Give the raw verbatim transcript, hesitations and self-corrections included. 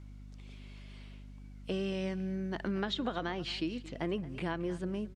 משהו ברמה האישית, אני גם יזמית,